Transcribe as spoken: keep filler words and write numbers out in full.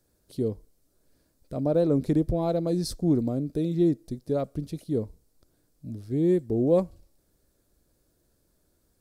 Aqui, ó. Tá amarelão. Queria ir pra uma área mais escura, mas não tem jeito. Tem que tirar a print aqui, ó. Vamos ver. Boa.